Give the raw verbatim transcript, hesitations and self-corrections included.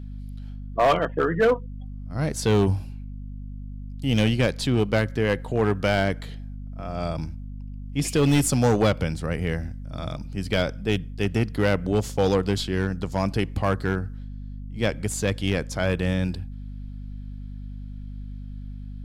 All right, here we go. All right, so you know you got Tua back there at quarterback. Um, he still needs some more weapons right here. Um, he's got they they did grab Will Fuller this year, Devontae Parker. You got Gesicki at tight end.